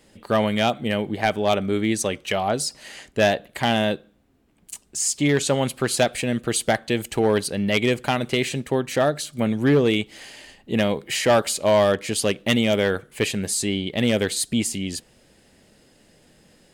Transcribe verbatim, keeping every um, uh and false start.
Growing up, you know, we have a lot of movies like Jaws that kind of steer someone's perception and perspective towards a negative connotation towards sharks, when really, you know, sharks are just like any other fish in the sea, any other species.